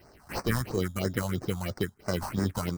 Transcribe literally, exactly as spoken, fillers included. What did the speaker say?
substantially by going to like a, a blue zone